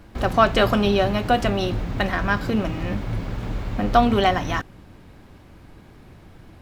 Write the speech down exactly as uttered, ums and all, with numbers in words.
แต่พอเจอคนเยอะๆงั้นก็จะมีปัญหามากขึ้นเหมือนมันต้องดูแลหลายอย่าง